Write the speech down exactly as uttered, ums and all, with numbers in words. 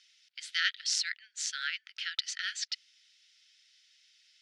Is that a certain sign? The Countess asked.